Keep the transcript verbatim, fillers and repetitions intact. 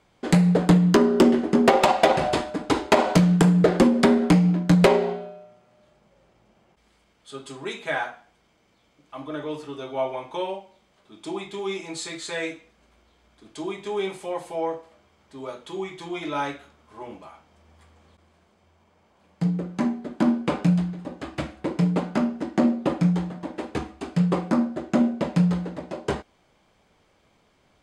So to recap, I'm going to go through the guaguancó, to tui tui in six eight, to tui tui in four four, to a tui tui like rumba.